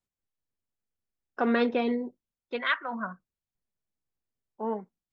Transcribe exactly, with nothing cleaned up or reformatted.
Comment trên trên app luôn hả? Ồ,